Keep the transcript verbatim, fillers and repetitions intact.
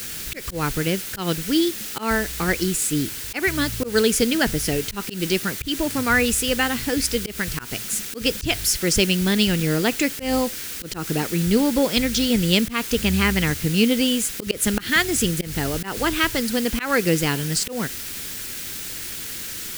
cooperative called We Are R E C. Every month we'll release a new episode talking to different people from R E C about a host of different topics. We'll get tips for saving money on your electric bill. We'll talk about renewable energy and the impact it can have in our communities. We'll get some behind the scenes info about what happens when the power goes out in a storm.